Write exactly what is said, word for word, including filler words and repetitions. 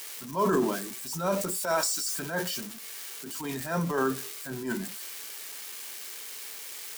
The motorway is not the fastest connection between Hamburg and Munich.